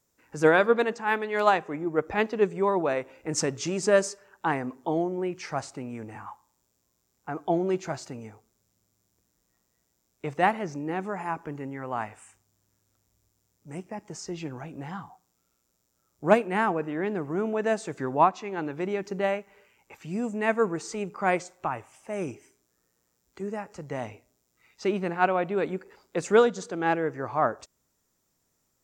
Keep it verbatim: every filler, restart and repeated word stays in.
Has there ever been a time in your life where you repented of your way and said, Jesus, I am only trusting you now. I'm only trusting you. If that has never happened in your life, make that decision right now. Right now, whether you're in the room with us or if you're watching on the video today, if you've never received Christ by faith, do that today. Say, Ethan, how do I do it? You, it's really just a matter of your heart.